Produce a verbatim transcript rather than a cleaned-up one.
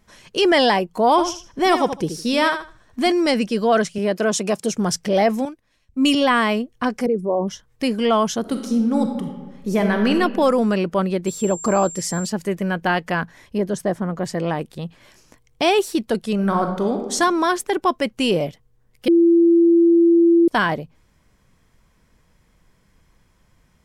Είμαι λαϊκός, δεν έχω πτυχία, δεν είμαι δικηγόρος και γιατρός και αυτούς που μας κλέβουν. Μιλάει ακριβώς τη γλώσσα του κοινού του. Για να μην απορούμε λοιπόν γιατί χειροκρότησαν σε αυτή την ατάκα για τον Στέφανο Κασελάκη. Έχει το κοινό του σαν master puppeteer. Και...